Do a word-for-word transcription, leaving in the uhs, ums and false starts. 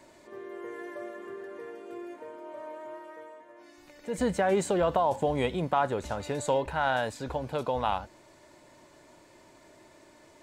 这次嘉义受邀到丰原印八九抢先收看《失控特工》啦。